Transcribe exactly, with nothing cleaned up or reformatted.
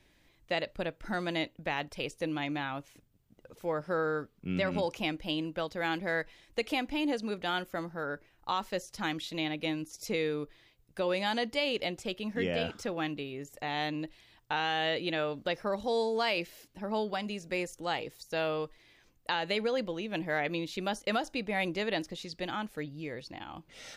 that it put a permanent bad taste in my mouth for her. Mm-hmm. Their whole campaign built around her. The campaign has moved on from her office time shenanigans to going on a date and taking her yeah. date to Wendy's, and uh, you know, like her whole life, her whole Wendy's-based life. So uh, they really believe in her. I mean, she must it must be bearing dividends because she's been on for years now.